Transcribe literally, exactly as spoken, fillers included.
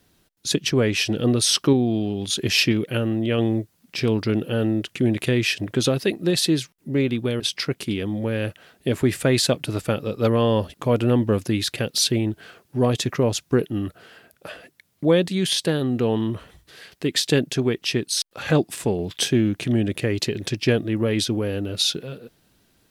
situation and the schools issue and young children and communication, because I think this is really where it's tricky, and where if we face up to the fact that there are quite a number of these cats seen right across Britain, where do you stand on the extent to which it's helpful to communicate it and to gently raise awareness? Uh,